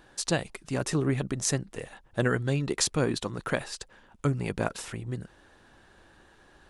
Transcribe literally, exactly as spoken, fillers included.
mistake, the artillery had been sent there, and it remained exposed on the crest only about three minutes.